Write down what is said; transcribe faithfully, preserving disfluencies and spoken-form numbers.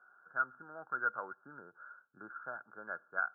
Ça fait un petit moment qu'on les a pas reçus, mais les frères Grenatia